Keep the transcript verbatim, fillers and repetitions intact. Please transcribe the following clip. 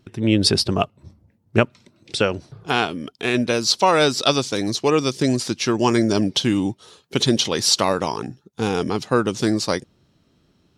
Get the immune system up. Yep. So, um, and as far as other things, what are the things that you're wanting them to potentially start on? Um, I've heard of things like